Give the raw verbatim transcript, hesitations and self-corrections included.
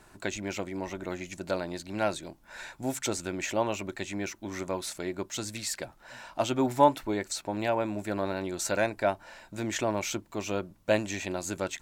Kazimierzowi może grozić wydalenie z gimnazjum. Wówczas wymyślono, żeby Kazimierz używał swojego przezwiska. A że był wątły, jak wspomniałem, mówiono na niego Serenka, wymyślono szybko, że będzie się nazywać